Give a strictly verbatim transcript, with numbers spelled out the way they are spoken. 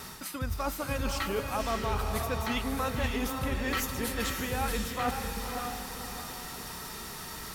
Du ins Wasser rein und stirb, aber macht nichts. Der Ziegenmann, der ist gewiss, nimmt den Speer ins Wasser.